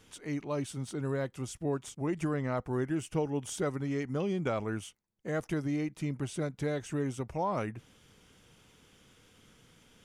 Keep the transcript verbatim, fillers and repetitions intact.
Eight licensed interactive sports wagering operators totaled seventy-eight million dollars after the eighteen percent tax rate is applied.